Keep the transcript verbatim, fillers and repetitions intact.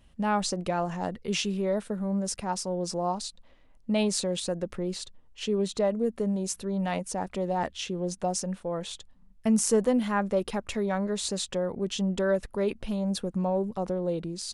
"Now," said Galahad, "is she here for whom this castle was lost?" "Nay, sir," said the priest, "she was dead within these three nights after that she was thus enforced. And sithen have they kept her younger sister, which endureth great pains with mo other ladies."